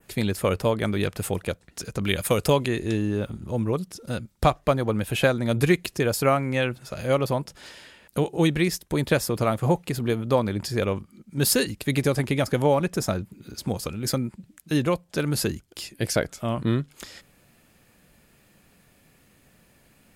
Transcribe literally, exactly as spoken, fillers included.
kvinnligt företagande och hjälpte folk att etablera företag i, i området. Pappan jobbade med försäljning av dryck till restauranger, så här, öl och sånt. Och, och i brist på intresse och talang för hockey så blev Daniel intresserad av musik, vilket jag tänker är ganska vanligt i sådana här småstäder. Liksom idrott eller musik. Exakt. Ja. Mm.